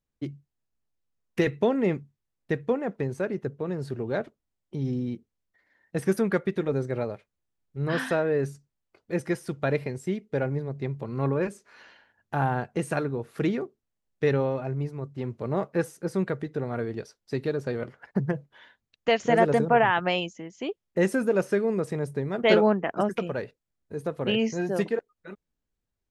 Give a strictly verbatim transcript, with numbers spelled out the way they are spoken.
Y te pone, te pone a pensar y te pone en su lugar. Y es que es un capítulo desgarrador. No sabes, es que es su pareja en sí, pero al mismo tiempo no lo es. Ah, es algo frío, pero al mismo tiempo, ¿no? Es, es un capítulo maravilloso. Si quieres ahí verlo. Es de Tercera la segunda temporada, temporada. me dices, ¿sí? Ese es de la segunda, si no estoy mal, pero Segunda, es que ok. está por ahí. Está por ahí. Eh, Si Listo. quieres verlo,